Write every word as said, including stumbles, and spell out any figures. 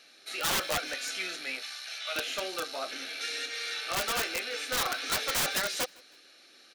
The R button, excuse me. Or the shoulder button. Oh no, maybe it's not. I forgot there's some...